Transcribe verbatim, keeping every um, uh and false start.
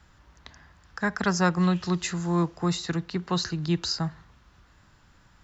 как разогнуть лучевую кость руки после гипса